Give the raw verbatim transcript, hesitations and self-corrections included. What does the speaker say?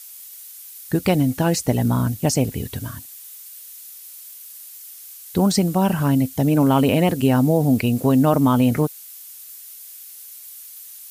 Kykenen taistelemaan ja selviytymään. Tunsin varhain, että minulla oli energiaa muuhunkin kuin normaaliin rutiiniin.